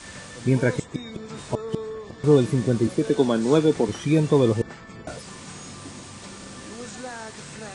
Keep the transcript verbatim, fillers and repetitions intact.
mientras que del cincuenta y siete coma nueve por ciento de los